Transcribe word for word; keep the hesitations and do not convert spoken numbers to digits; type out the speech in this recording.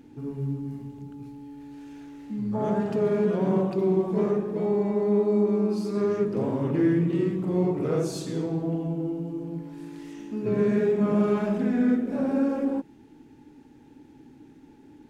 Maintenant tout repose dans l'unique oblation, les mains du Père.